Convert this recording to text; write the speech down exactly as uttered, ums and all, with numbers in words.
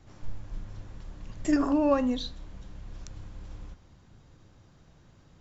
ты гонишь